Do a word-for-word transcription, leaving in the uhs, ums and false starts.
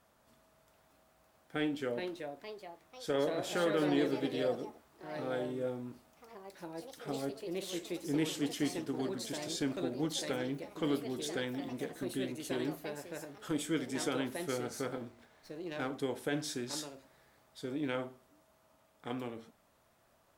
Paint job. Paint job. Paint job. So, so I showed on the other video that I um, how I initially treated, initially treated the wood with just a simple wood stain, coloured wood stain that you can get from B and Q. It's really designed for um, outdoor fences. So that, you know, I'm not a